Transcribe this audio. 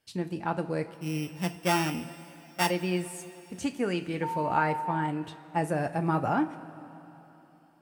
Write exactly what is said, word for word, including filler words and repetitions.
of the other work you have done, but it is particularly beautiful, I find, as a, a mother,